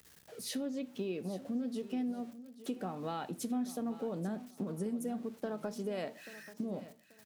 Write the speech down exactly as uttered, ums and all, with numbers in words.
正直もうこの受験の期間は一番下の子なもう全然ほったらかしで、も